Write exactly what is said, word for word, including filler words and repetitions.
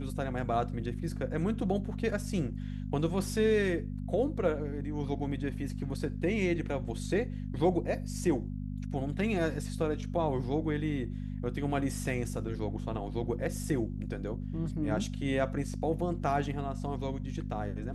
estarem mais barato mídia física, é muito bom porque, assim, quando você compra o jogo mídia física e você tem ele pra você, o jogo é seu. Tipo, não tem essa história de, tipo, ah, o jogo, ele... eu tenho uma licença do jogo só, não. O jogo é seu, entendeu? Uhum. Eu acho que é a principal vantagem em relação aos jogos digitais, né?